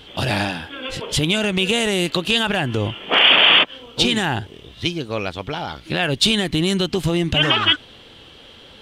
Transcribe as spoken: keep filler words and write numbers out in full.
Hola. Señor Miguel, ¿con quién hablando? China. Uy, sigue con la soplada. Claro, China teniendo tufo bien paloma.